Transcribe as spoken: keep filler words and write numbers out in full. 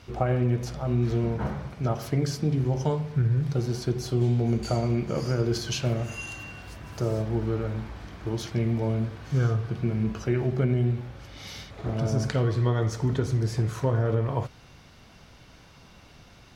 Wir peilen jetzt an so nach Pfingsten die Woche. Mhm. Das ist jetzt so momentan realistischer, da wo wir dann loslegen wollen, ja. Mit einem Pre-Opening. Das ist, glaube ich, immer ganz gut, das ein bisschen vorher dann auch